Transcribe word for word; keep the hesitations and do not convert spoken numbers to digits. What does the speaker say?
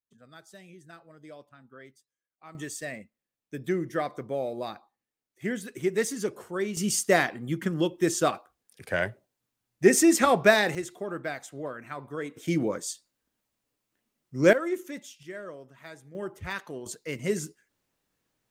I'm not saying he's not one of the all-time greats. I'm just saying the dude dropped the ball a lot. Here's the, here, this is a crazy stat, and you can look this up. Okay. This is how bad his quarterbacks were and how great he was. Larry Fitzgerald has more tackles in his